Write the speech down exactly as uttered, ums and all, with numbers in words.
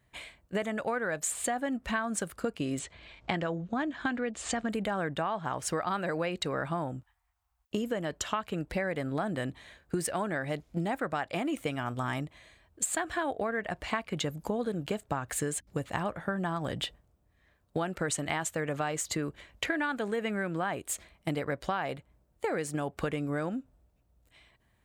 that an order of seven pounds of cookies and a one hundred seventy dollars dollhouse were on their way to her home. Even a talking parrot in London, whose owner had never bought anything online, somehow ordered a package of golden gift boxes without her knowledge. One person asked their device to turn on the living room lights, and it replied, "There is no pudding room."